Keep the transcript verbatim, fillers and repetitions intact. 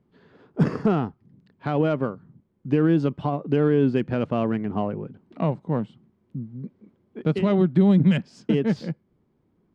However, there is a po- there is a pedophile ring in Hollywood. Oh, of course. That's it, why we're doing this. It's